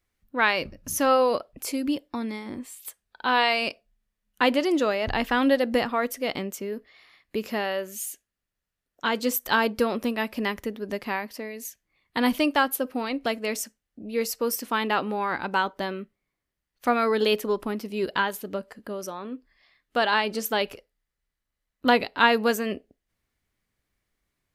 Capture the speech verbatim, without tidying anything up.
Right. So, to be honest, I I did enjoy it. I found it a bit hard to get into because I just, I don't think I connected with the characters. And I think that's the point. Like, there's, you're supposed to find out more about them from a relatable point of view as the book goes on. But I just, like, like, I wasn't,